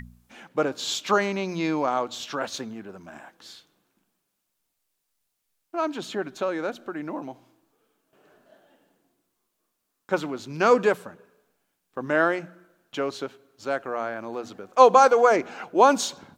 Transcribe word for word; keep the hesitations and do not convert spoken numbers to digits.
but it's straining you out, stressing you to the max. And I'm just here to tell you that's pretty normal. Because it was no different for Mary, Joseph, Zechariah, and Elizabeth. Oh, by the way, once